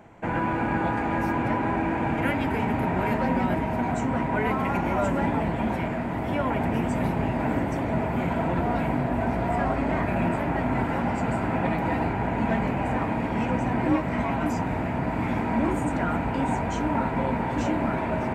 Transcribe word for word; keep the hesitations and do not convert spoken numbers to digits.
이러니까 이렇게 모래가 나와서 원래 저렇게 내려와서 이제 희영을 좀 해주시니까. Next stop is Chuan. Chuan.